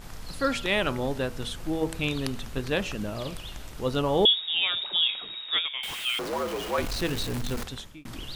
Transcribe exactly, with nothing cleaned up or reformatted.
The first animal that the school came into possession of was an old one of the white citizens of Tuskegee.